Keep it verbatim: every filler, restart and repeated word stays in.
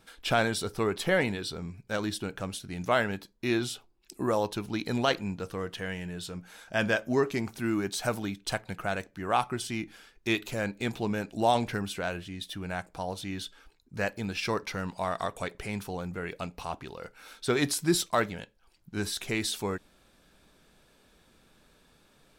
China's authoritarianism, at least when it comes to the environment, is relatively enlightened authoritarianism, and that working through its heavily technocratic bureaucracy, it can implement long-term strategies to enact policies that in the short term are, are quite painful and very unpopular. So it's this argument, this case for